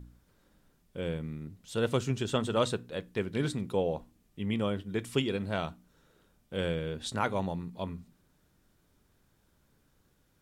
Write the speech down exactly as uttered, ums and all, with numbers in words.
Øhm, så derfor synes jeg sådan set også, at, at David Nielsen går i mine øjne lidt fri af den her øh, snak om, om, om